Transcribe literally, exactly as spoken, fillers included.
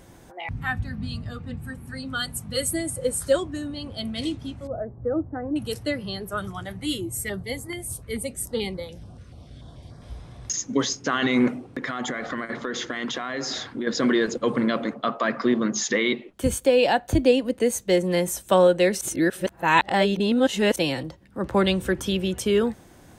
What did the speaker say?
After being open for three months, business is still booming and many people are still trying to get their hands on one of these. So business is expanding. We're signing the contract for my first franchise. We have somebody that's opening up up by Cleveland State. To stay up to date with this business, follow their surf at stand. Reporting for T V two.